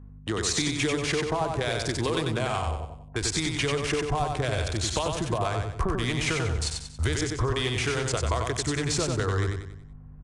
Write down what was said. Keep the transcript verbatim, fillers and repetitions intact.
Your Steve Jones Show podcast is loading now. The Steve Jones Show podcast is sponsored by Purdy Insurance. Visit Purdy Insurance on Market Street in Sunbury.